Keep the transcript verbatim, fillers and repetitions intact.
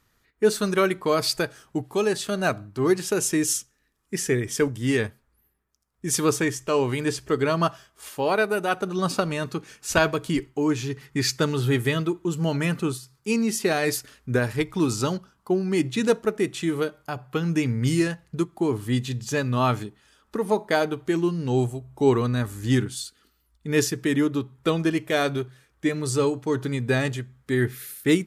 Eu sou Andreoli Costa, o colecionador de sachês, e serei seu guia. E se você está ouvindo esse programa fora da data do lançamento, saiba que hoje estamos vivendo os momentos iniciais da reclusão como medida protetiva à pandemia do covid dezenove, provocado pelo novo coronavírus. E nesse período tão delicado, temos a oportunidade perfeita